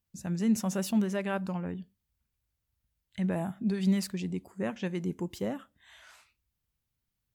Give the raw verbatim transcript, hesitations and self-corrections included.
Ça me faisait une sensation désagréable dans l'œil. Et ben, devinez ce que j'ai découvert, que j'avais des paupières